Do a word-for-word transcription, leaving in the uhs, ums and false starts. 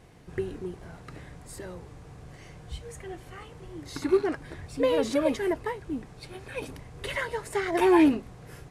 beat me up. So she was gonna fight me. She was gonna. She man, she was trying to fight me. She had a knife. Get on your side of the ring.